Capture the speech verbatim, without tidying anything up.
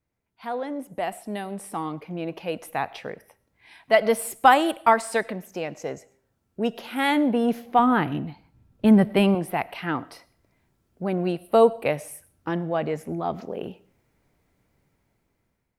Helen's best-known song communicates that truth, that despite our circumstances, we can be fine in the things that count when we focus on what is lovely.